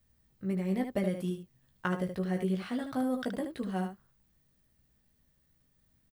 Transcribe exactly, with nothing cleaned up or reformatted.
من عنب بلدي. أعددت هذه الحلقة وقدمتها